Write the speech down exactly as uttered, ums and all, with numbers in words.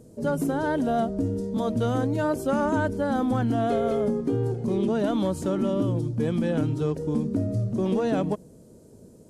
Tosala moto nyonso ata mwana Kongo ya mosolo mpembe ya nzoku Kongo ya